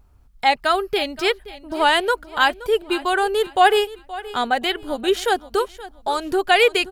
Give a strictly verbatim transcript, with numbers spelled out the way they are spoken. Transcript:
অ্যাকাউন্ট্যান্টের ভয়ানক আর্থিক বিবরণীর পরে আমাদের ভবিষ্যৎ তো অন্ধকারই দেখতে